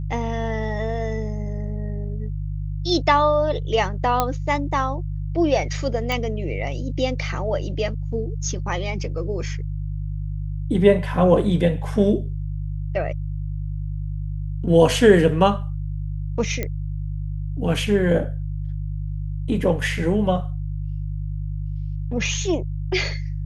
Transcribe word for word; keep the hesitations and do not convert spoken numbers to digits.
呃，一刀、两刀、三刀，不远处的那个女人一边砍我一边哭，请还原整个故事。一边砍我一边哭。对。我是人吗？不是。我是一种食物吗？不是。